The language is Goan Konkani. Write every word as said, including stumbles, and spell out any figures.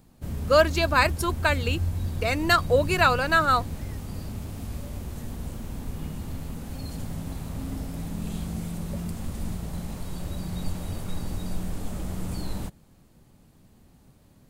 गरजेभायर चूक काडली तेन्ना ओगी रावलों ना हांव.